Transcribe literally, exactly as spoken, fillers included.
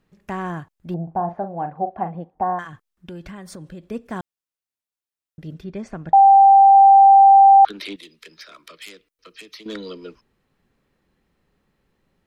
เฮกตาร์ดินป่าสงวน หกพัน เฮกตาร์โดยท่านสมเพชรได้กล่าวดินที่ได้สัมปทานพื้นที่ดินเป็นสามประเภทประเภทที่หนึ่งมัน